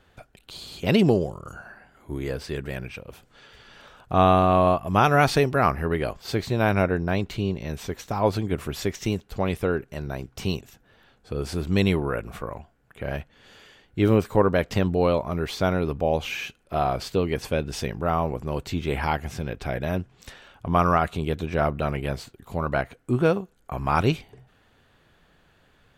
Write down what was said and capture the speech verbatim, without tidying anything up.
Kenny Moore, who he has the advantage of. Uh, Amon-Ra Saint Brown, here we go. sixty-nine hundred, nineteen, and six thousand. Good for sixteenth, twenty-third, and nineteenth. So this is mini Renfrow, okay? Even with quarterback Tim Boyle under center, the ball sh- uh, still gets fed to Saint Brown with no T J Hockenson at tight end. Amon-Ra can get the job done against cornerback Ugo Amadi.